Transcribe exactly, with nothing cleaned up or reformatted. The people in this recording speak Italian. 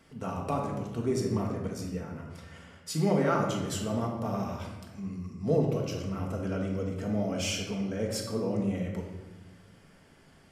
da padre portoghese e madre brasiliana. Si muove agile sulla mappa mh, molto aggiornata della lingua di Camões con le ex colonie